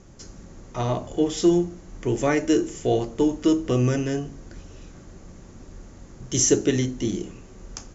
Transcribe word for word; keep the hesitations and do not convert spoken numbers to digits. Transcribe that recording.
are also provided for total permanent disability.